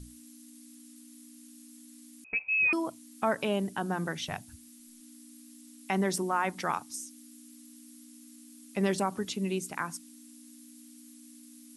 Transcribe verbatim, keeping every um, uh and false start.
You are in a membership and there's live drops and there's opportunities to ask